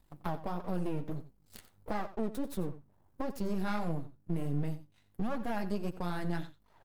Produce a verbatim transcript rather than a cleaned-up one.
akwa ọlaedo. Kwa ụtụtụ otu ihe ahụ na-eme, n'oge adịghịkwa anya